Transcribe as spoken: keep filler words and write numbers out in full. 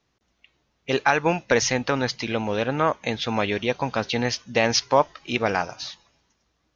El álbum presenta un estilo moderno, en su mayoría con canciones dance-pop y baladas.